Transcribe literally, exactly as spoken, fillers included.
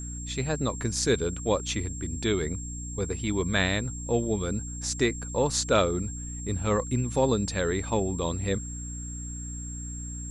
She had not considered what she had been doing, whether he were man or woman, stick or stone, in her involuntary hold on him.